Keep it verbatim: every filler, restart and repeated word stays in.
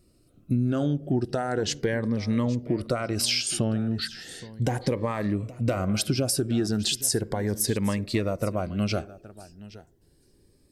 não cortar as pernas, não cortar esses sonhos, dá trabalho, dá, mas tu já sabias antes de ser pai ou de ser mãe que ia dar trabalho, não já?